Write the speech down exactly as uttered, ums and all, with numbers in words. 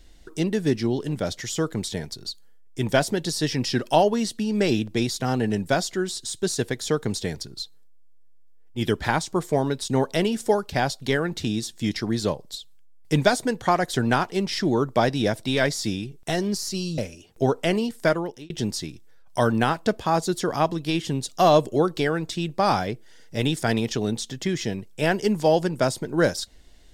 Individual investor circumstances. Investment decisions should always be made based on an investor's specific circumstances. Neither past performance nor any forecast guarantees future results. Investment products are not insured by the F D I C, N C U A, or any federal agency, are not deposits or obligations of or guaranteed by any financial institution, and involve investment risk.